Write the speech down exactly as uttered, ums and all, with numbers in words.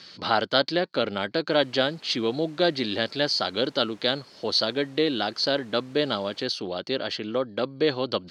भारतांतल्या कर्नाटक राज्यांत शिवमोग्गा जिल्ह्यांतल्या सागर तालुक्यांत होसागड्डे लागसार डब्बे नांवाचे सुवातेर आशिल्लो डब्बे हो धबधबो.